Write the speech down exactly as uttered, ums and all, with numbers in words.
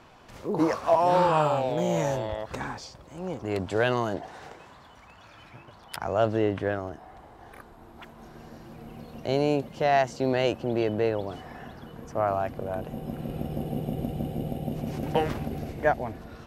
Yeah. Oh, oh, man. Gosh, dang it. The adrenaline. I love the adrenaline. Any cast you make can be a big one. That's what I like about it. Boom. Got one.